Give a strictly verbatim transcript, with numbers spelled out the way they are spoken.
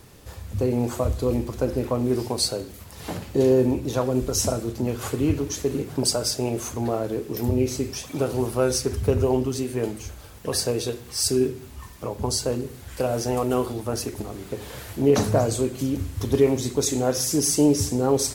tem um fator importante na economia do concelho. Já o ano passado eu tinha referido, gostaria que começassem a informar os municípios da relevância de cada um dos eventos, ou seja, se para o concelho trazem ou não relevância económica. Neste caso aqui poderemos equacionar se sim, se não, se